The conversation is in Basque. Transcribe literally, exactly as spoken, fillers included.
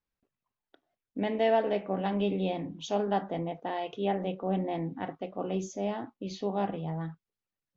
Mendebaldeko langileen, soldaten eta ekialdekoenen arteko leizea izugarria da.